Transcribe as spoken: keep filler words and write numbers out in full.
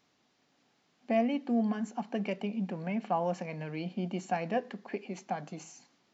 barely two months after getting into Mayflower Secondary he decided to quit his studies